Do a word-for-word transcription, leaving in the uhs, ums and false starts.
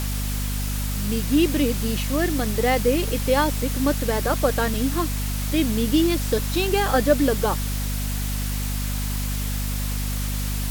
मिगी बृहदीश्वर मंदरै दे इतिहासिक म्हत्तवै दा पता नेईं हा, ते मिगी एह् सच्चें गै अजब लग्गा।